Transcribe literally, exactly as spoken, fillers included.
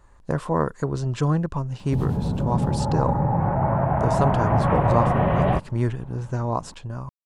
Therefore, it was enjoined upon the Hebrews to offer still, though sometimes what was offered might be commuted, as thou oughtst to know.